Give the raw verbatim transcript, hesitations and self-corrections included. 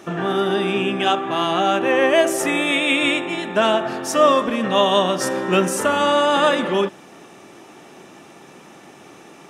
Mãe Aparecida, sobre nós lançai